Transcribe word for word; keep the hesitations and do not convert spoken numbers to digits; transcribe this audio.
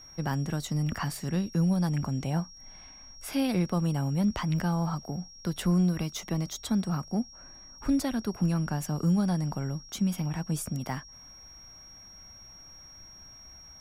만들어주는 가수를 응원하는 건데요. 새 앨범이 나오면 반가워하고 또 좋은 노래 주변에 추천도 하고 혼자라도 공연 가서 응원하는 걸로 취미생활 하고 있습니다.